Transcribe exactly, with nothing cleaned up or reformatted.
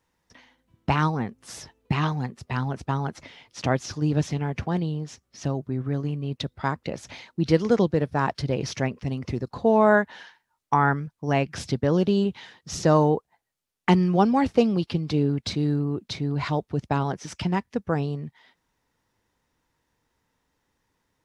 Balance, balance, balance, balance. It starts to leave us in our twenties, so we really need to practice. We did a little bit of that today, strengthening through the core, arm, leg stability. So, and one more thing we can do to, to help with balance is connect the brain